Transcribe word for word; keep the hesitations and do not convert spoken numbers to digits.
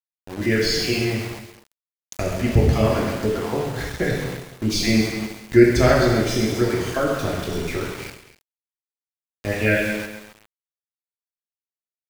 We have seen uh, people come and people go. We've seen good times and we've seen really hard times in the church. And yet,